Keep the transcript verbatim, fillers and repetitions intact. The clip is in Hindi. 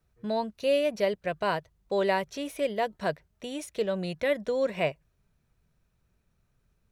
मोंकेय जलप्रपात पोलाची से लगभग तीस किलोमीटर दूर है।